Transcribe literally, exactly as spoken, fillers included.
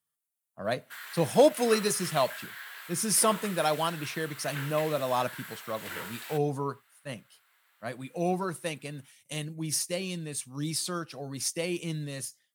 All right. So hopefully this has helped you. This is something that I wanted to share because I know that a lot of people struggle here. We overthink, right? We overthink and, and we stay in this research or we stay in this